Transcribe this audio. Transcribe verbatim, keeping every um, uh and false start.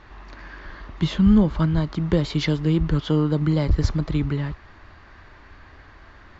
писюнов она тебя сейчас доебется туда блядь ты смотри блядь